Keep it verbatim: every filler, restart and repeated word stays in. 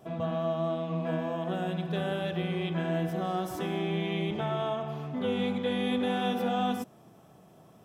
Oheň, který nezhasíná, nikdy nezhasíná.